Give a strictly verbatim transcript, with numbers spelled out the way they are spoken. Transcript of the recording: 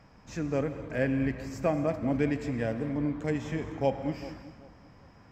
Schilder'ın elli iki standart modeli için geldim. Bunun kayışı kopmuş.